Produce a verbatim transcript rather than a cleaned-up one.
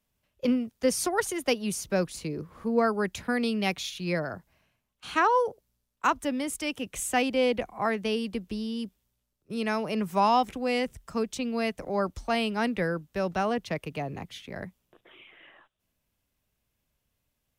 In the sources that you spoke to who are returning next year, how optimistic, excited are they to be, you know, involved with, coaching with, or playing under Bill Belichick again next year?